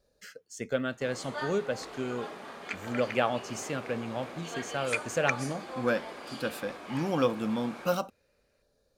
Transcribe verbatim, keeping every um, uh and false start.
C'est quand même intéressant pour eux parce que vous leur garantissez un planning rempli, c'est ça, heu, c'est ça l'argument? Ouais, tout à fait. Nous, on leur demande par rapp